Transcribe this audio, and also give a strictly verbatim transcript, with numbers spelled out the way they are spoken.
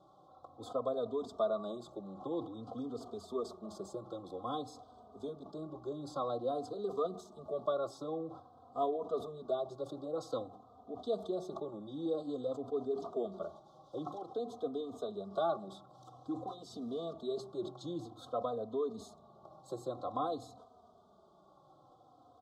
Os trabalhadores paranaenses como um todo, incluindo as pessoas com sessenta anos ou mais, vêm obtendo ganhos salariais relevantes em comparação a outras unidades da federação, o que aquece a economia e eleva o poder de compra. É importante também salientarmos que o conhecimento e a expertise dos trabalhadores sessenta a mais